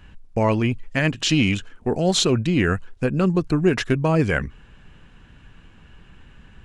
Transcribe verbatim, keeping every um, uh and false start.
Barley and cheese were all so dear that none but the rich could buy them.